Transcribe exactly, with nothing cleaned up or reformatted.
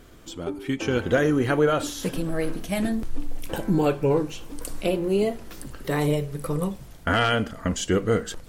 It's about the future. Today we have with us Vicky Marie Buchanan, Mike Lawrence, Anne Weir, Diane McConnell, and I'm Stuart Burks.